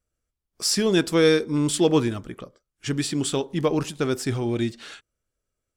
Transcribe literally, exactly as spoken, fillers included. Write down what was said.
silne tvoje m, slobody napríklad. Že by si musel iba určité veci hovoriť.